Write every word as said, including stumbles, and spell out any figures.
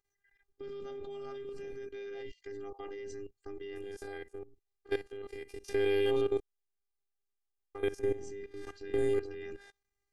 Pero también como los amigos de, de, de ahí casi no aparecen también. Exacto. Pero que, que chévere, digamos, parece, sí, me parece bien, me parece bien.